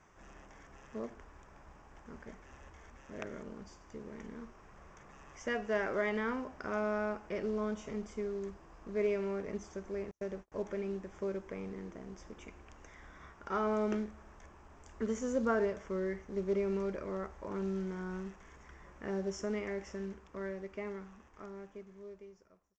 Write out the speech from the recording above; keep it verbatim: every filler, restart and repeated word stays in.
Whoop. Okay. Whatever it wants to do right now. Except that right now, uh, it launched into video mode instantly instead of opening the photo pane and then switching. Um, this is about it for the video mode or on uh, uh, the Sony Ericsson or the camera uh, capabilities of